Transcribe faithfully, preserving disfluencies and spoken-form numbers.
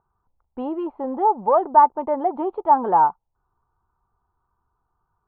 P V Sindhu world பேட்மிண்டன்ல ஜெயிச்சிட்டாங்களா?